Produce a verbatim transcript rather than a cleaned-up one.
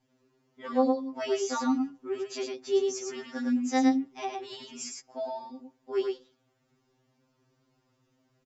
always on rigidities recontent and is called we.